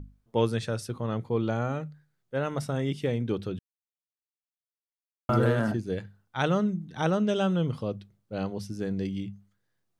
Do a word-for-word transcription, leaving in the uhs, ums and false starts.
بازنشسته کنم کلا، برم مثلا یکی از این دوتا چیزه. الان الان دلم نمیخواد برم واسه زندگی،